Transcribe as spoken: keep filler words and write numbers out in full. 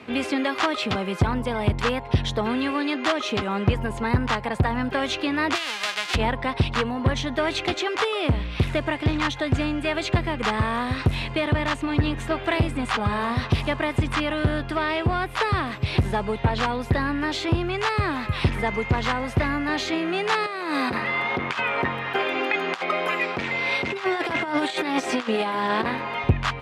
Весь недоходчиво, ведь он делает вид, что у него нет дочери, он бизнесмен. Так расставим точки над «и». Черка, ему больше дочка, чем ты. Ты проклянешь тот день, девочка, когда первый раз мой ник вслух произнесла. Я процитирую твоего отца: забудь, пожалуйста, наши имена. Забудь, пожалуйста, наши имена. Неблагополучная семья.